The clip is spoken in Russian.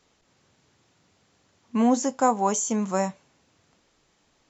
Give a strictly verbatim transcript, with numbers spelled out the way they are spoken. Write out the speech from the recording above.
музыка восемь в